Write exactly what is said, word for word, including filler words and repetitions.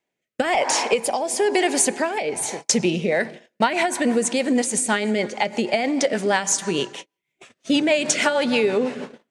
But it's also a bit of a surprise to be here. My husband was given this assignment at the end of last week. He may tell you